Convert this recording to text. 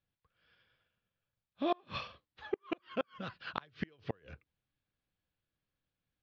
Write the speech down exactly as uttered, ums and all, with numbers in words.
Oh. I feel for you.